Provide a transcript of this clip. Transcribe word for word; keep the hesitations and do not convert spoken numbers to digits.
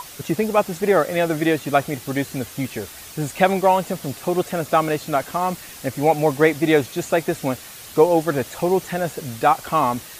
what you think about this video or any other videos you'd like me to produce in the future. This is Kevin Garlington from Total Tennis Domination dot com, and if you want more great videos just like this one, go over to Total Tennis dot com